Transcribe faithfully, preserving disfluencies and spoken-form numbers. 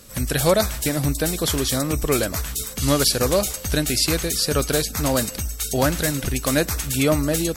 En tres horas tienes un técnico solucionando el problema. nueve cero dos, treinta y siete, cero tres noventa o entra en riconet guion medio